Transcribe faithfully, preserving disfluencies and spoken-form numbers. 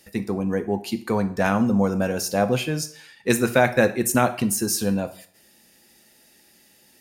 I think the win rate will keep going down the more the meta establishes, is the fact that it's not consistent enough